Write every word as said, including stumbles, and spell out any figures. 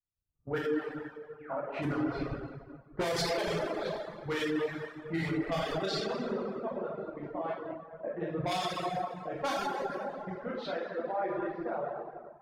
with uh, humility. God's covenant with humankind. This is one of the covenants that we find in the Bible. In fact, you could say that the Bible itself